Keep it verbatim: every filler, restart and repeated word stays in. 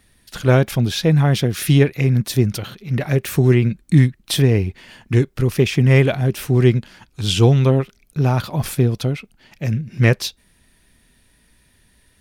Het geluid van de Sennheiser vier eenentwintig in de uitvoering U twee, de professionele uitvoering zonder laag affilter en met